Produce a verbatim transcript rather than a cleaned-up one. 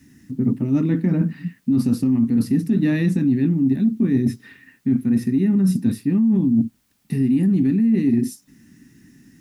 pero para dar la cara nos asoman. Pero si esto ya es a nivel mundial, pues me parecería una situación, te diría, a niveles.